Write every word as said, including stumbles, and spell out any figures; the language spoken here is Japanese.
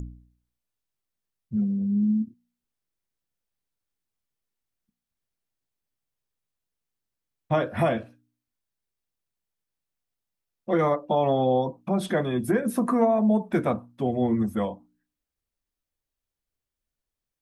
うーん。はい、はい。いや、あの、確かに喘息は持ってたと思うんですよ。